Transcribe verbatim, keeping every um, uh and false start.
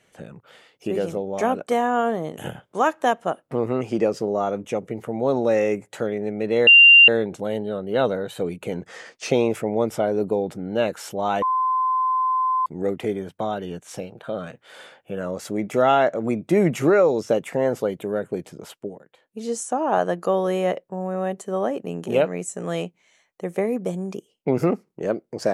him. He so does a lot. Drop of, down and block that puck. Mm-hmm. He does a lot of jumping from one leg, turning in midair, and landing on the other, so he can change from one side of the goal to the next, slide, rotate his body at the same time. You know, so we dry, we do drills that translate directly to the sport. You just saw the goalie when we went to the Lightning game yep. recently. They're very bendy. Mm-hmm. Yep, exactly.